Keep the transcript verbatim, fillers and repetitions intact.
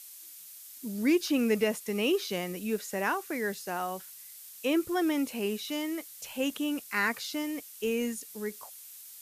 reaching the destination that you have set out for yourself, implementation, taking action is required.